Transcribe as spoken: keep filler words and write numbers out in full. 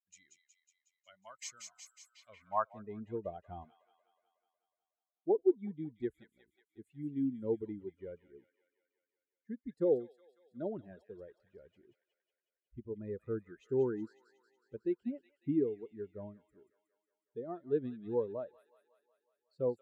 Jew by Mark Chernoff of mark and angel dot com. What would you do differently if you knew nobody would judge you? Truth be told, no one has the right to judge you. People may have heard your stories, but they can't feel what you're going through. They aren't living your life. So